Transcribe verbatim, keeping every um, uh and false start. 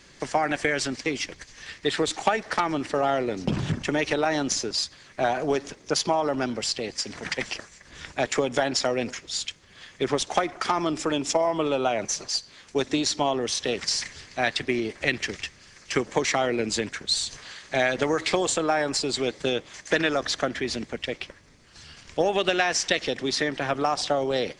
for Foreign Affairs and Taoiseach, it was quite common for Ireland to make alliances uh, with the smaller member states in particular uh, to advance our interest. It was quite common for informal alliances with these smaller states uh, to be entered to push Ireland's interests. Uh, there were close alliances with the Benelux countries in particular. Over the last decade, we seem to have lost our way